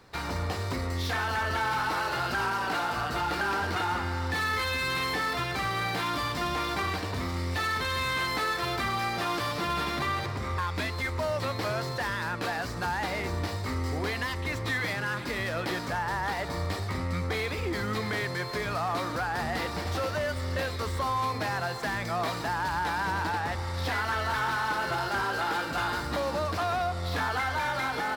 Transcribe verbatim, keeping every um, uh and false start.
Feel alright, so this is the song that I sang all night. Sha la la la la la la. Oh, oh, oh. Sha la la la la.